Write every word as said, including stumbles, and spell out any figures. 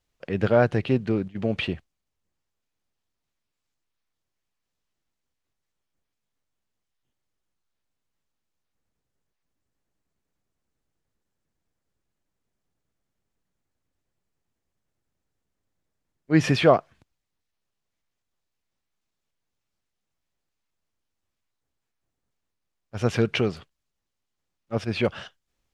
aiderait à attaquer de- du bon pied. Oui, c'est sûr. Ah, ça, c'est autre chose. Non, c'est sûr.